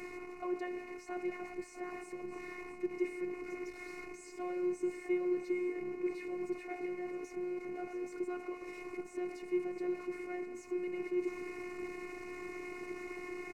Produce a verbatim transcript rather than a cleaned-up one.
our dynamic circumstances, the different styles of theology and which ones attract young adults more than others, because I've got conservative evangelical friends, women including